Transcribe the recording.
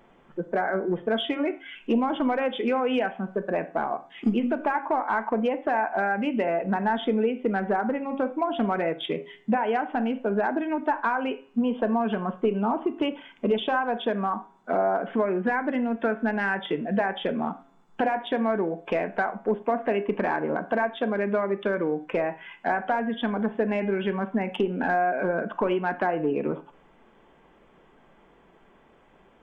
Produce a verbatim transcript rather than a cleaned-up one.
ustrašili i možemo reći joj, i ja sam se prepao. Isto tako, ako djeca vide na našim licima zabrinutost, možemo reći da, ja sam isto zabrinuta, ali mi se možemo s tim nositi, rješavat ćemo svoju zabrinutost na način da ćemo prat ćemo ruke, pa uspostaviti pravila, prat ćemo redovito ruke, pazit ćemo da se ne družimo s nekim tko ima taj virus.